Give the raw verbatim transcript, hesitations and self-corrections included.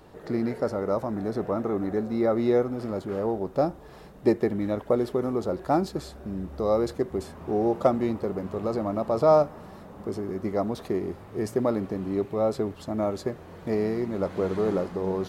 Clínica Sagrada Familia se puedan reunir el día viernes en la ciudad de Bogotá, determinar cuáles fueron los alcances, toda vez que pues, hubo cambio de interventor la semana pasada, pues eh, digamos que este malentendido pueda subsanarse eh, en el acuerdo de las dos